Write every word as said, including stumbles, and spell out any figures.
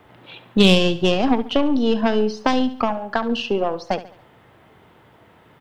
爺爺好鍾意去西貢金樹路食